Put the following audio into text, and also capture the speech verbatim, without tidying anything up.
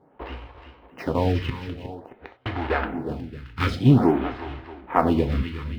چرا از این رو همه